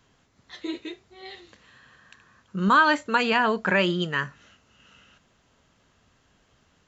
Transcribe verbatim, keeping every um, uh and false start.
малость моя Украина